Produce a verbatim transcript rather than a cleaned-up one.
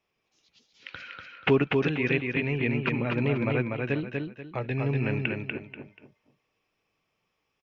பொறுத்தல் இறைத்தினை என்றும் அதனை மறத்தல் அதனும் நன்று.